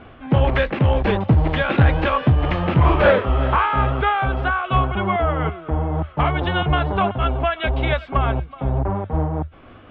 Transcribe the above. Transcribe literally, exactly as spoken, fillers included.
Move it, move it. You like to move it. All girls all over the world. Original man, stuff man, find your case, man.